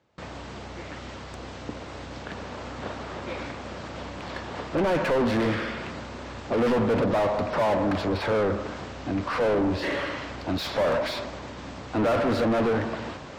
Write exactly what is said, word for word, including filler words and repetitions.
Then I told you a little bit about the problems with her and crows and sparks. And that was another